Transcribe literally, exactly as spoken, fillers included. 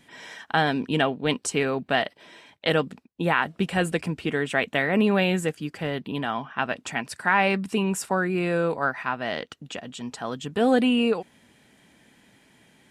um, you know, went to, but it'll, yeah, because the computer's right there anyways, if you could, you know, have it transcribe things for you or have it judge intelligibility.